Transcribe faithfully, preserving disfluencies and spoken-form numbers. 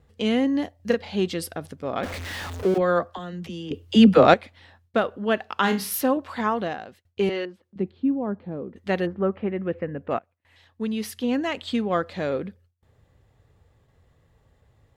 in the pages of the book or on the ebook. But what I'm so proud of is the Q R code that is located within the book. When you scan that Q R code,